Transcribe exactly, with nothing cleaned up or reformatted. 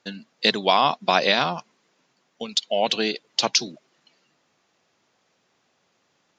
Edouard Baer und Audrey Tautou.